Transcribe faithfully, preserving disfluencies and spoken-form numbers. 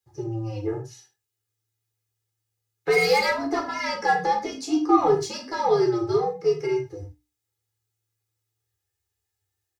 Divinos. ¿Pero a ella le gusta más el cantante chico o chica o de los dos? ¿Qué crees tú?